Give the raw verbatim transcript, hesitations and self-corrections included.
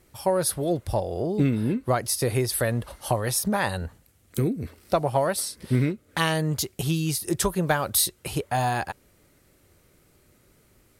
Horace Walpole mm-hmm. writes to his friend Horace Mann. Ooh. Double Horace. Mm-hmm. And he's talking about... Uh,